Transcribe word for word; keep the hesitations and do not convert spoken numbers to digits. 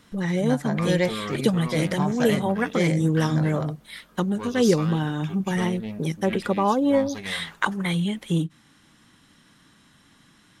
Vậy á, Mà xong cái nói chung là chị tao muốn ly hôn rất là nhiều lần rồi. Xong mới có cái vụ mà hôm qua nhà tao đi coi bói á, ông này á thì